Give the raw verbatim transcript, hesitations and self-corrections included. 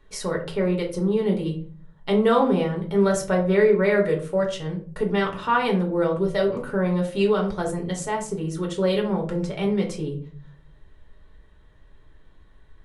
sort carried its immunity, and no man, unless by very rare good fortune, could mount high in the world without incurring a few unpleasant necessities which laid him open to enmity.